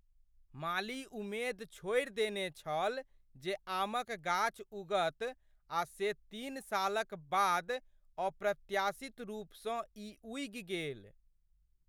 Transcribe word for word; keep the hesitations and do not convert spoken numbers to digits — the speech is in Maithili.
माली उमेद छोड़ि देने छल जे आमक गाछ उगत आ से तीन सालक बाद अप्रत्याशित रूपसँ ई उगि गेल।